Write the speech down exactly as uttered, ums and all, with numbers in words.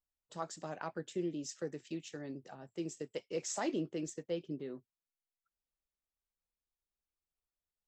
talks about opportunities for the future and uh, things that, the, exciting things that they can do.